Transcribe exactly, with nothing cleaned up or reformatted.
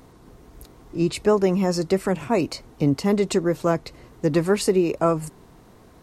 Each building has a different height, intended to reflect the diversity of